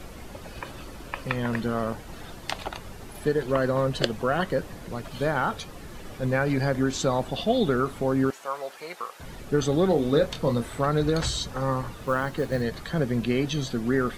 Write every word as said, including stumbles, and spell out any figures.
and uh, fit it right onto the bracket like that. And now you have yourself a holder for your thermal paper. There's a little lip on the front of this uh, bracket, and it kind of engages the rear